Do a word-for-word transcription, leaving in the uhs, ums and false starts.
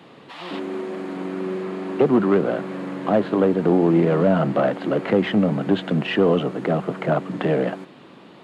Edward River, isolated all year round by its location on the distant shores of the Gulf of Carpentaria,